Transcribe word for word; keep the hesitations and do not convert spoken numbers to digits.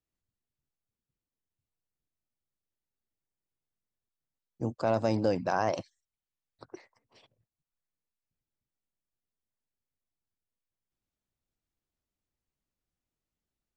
E o cara vai endoidar, é.